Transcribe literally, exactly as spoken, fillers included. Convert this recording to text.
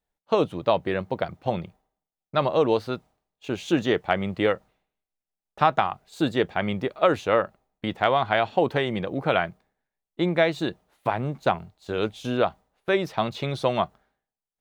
嚇阻到别人不敢碰你。那么俄罗斯是世界排名第二，他打世界排名第二十二，比台湾还要后退一名的乌克兰，应该是反掌折枝啊，非常轻松啊。